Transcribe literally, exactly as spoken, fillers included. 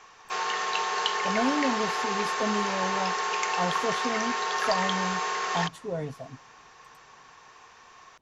The main industries in the area are fishing, farming, and tourism.